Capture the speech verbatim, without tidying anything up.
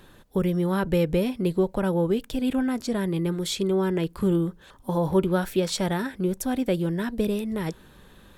Ũrĩmi wa mbembe nĩguo ũkoragwo wĩkĩrĩirwo na njĩra nene mũciĩ-inĩ wa Nakuru. Oho ũhũri wa biacara nĩ ũtwarithagio na mbere na